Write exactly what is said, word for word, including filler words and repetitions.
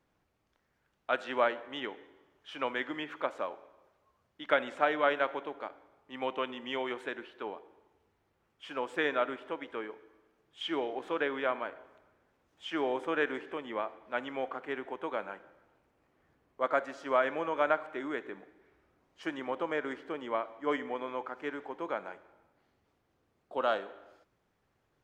味わい見よ、主の恵み深さを。いかに幸いなことか、身元に身を寄せる人は。主の聖なる人々よ、主を恐れ敬え。主を恐れる人には何も欠けることがない。若獅子は獲物がなくて飢えても、主に求める人には良いものの欠けることがない。こらえよ、